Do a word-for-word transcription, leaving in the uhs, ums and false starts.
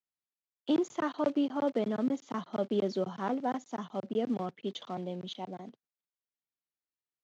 این سحابی‌ها به نام سحابی زحل و سحابی مارپیچ خوانده می‌شوند.